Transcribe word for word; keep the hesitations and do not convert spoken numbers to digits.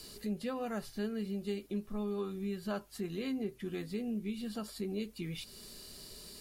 Тӗнче вара сцена ҫинче импровизациленӗ тӳресен виҫӗ сассине тивӗҫнӗ.